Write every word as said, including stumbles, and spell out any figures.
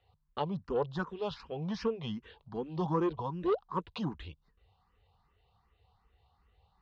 আমি দরজা খোলার সঙ্গে সঙ্গেই বন্ধ ঘরের গন্ধে আঁতকে উঠি।